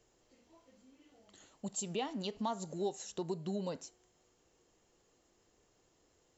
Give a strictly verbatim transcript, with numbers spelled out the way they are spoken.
у тебя нет мозгов чтобы думать